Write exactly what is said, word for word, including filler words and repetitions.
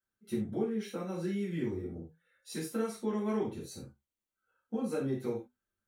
Тем более, что она заявила ему: «Сестра скоро воротится». Он заметил,